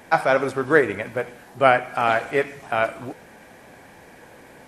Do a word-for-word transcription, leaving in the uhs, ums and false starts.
Out of it as we're grading it, but but uh, it uh,